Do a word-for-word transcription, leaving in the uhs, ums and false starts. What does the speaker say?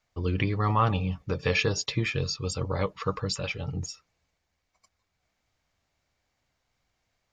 The Ludi Romani, the Vicus Tuscus was a route for processions.